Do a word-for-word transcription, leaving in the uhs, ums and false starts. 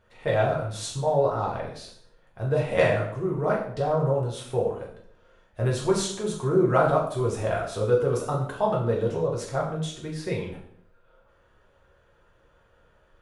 hair and small eyes, and the hair grew right down on his forehead, and his whiskers grew right up to his hair, so that there was uncommonly little of his countenance to be seen.